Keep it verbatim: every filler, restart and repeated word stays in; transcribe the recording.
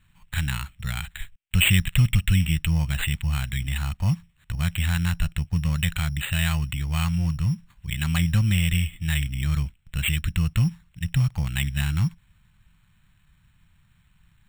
kana black. Tũshape tũtũ tũigĩtwo gacape handũ-inĩ hako, tũgakĩhana ta tũkũthondeka mbica ya ũthiũ wa mũndũ wĩna maitho merĩ na iniũrũ. Tũshape tũtũ nĩ twa kona ithano.